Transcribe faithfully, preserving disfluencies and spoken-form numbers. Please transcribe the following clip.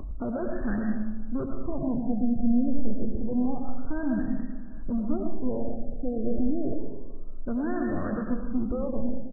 By this time, the excitement had been communicated to the next permanent, in which year period year, the landlord of the two buildings.